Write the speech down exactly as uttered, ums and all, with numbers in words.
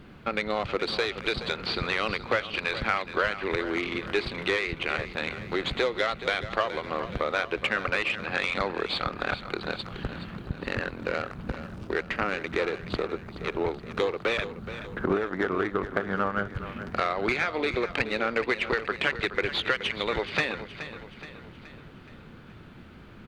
Sounding off at a safe distance, and the only question is how gradually we disengage, I think. We've still got that problem of uh, that determination hanging over us on this business. And uh, we're trying to get it so that it will go to bed. Did we ever get a legal opinion on it? Uh, we have a legal opinion under which we're protected, but it's stretching a little thin.